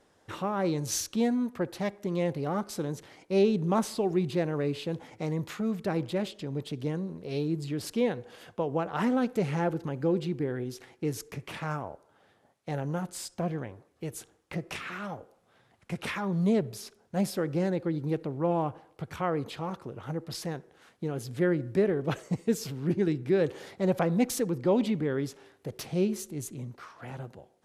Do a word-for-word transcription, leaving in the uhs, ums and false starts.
high in skin-protecting antioxidants aid muscle regeneration and improve digestion, which again aids your skin. But what I like to have with my goji berries is cacao. And I'm not stuttering. It's cacao. Cacao nibs, nice organic, or you can get the raw Pocari chocolate, one hundred percent. You know, it's very bitter, but it's really good. And if I mix it with goji berries, the taste is incredible.